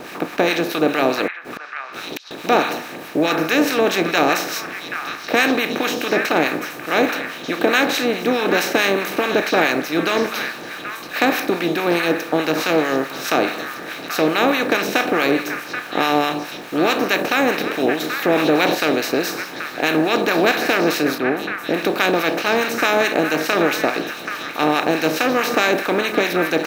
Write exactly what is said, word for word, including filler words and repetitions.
pages to the browser. But what this logic does can be pushed to the client, right? You can actually do the same from the client. You don't have to be doing it on the server side. So now you can separate uh, what the client pulls from the web services and what the web services do into kind of a client side and the server side. Uh, and the server side communicates with the